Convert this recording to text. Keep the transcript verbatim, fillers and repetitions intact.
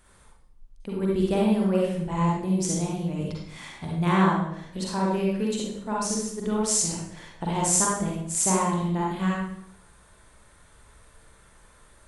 It would be getting away from bad news at any rate, and now there's hardly a creature that crosses the doorstep but has something sad and unhappy.